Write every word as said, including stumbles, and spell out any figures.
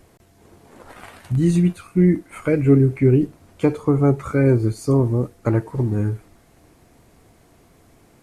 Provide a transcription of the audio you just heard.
dix-huit rue Fred Joliot-Curie, quatre-vingt-treize, cent vingt à La Courneuve